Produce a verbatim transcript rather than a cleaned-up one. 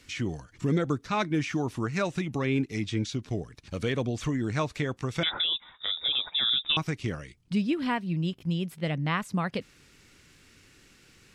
Sure. Remember CogniSure for healthy brain aging support. Available through your healthcare professional. Apothecary. Do you have unique needs that a mass market